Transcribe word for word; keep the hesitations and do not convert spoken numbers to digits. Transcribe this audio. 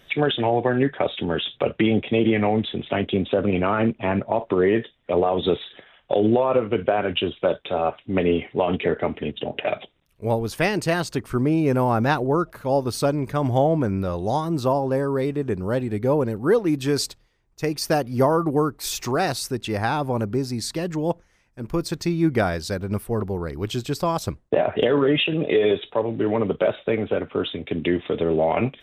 customers and all of our new customers. But being Canadian-owned since nineteen seventy-nine and operated allows us a lot of advantages that uh, many lawn care companies don't have. Well, it was fantastic for me. You know, I'm at work, all of a sudden come home, and the lawn's all aerated and ready to go. And it really just takes that yard work stress that you have on a busy schedule and puts it to you guys at an affordable rate, which is just awesome. Yeah, aeration is probably one of the best things that a person can do for their lawn.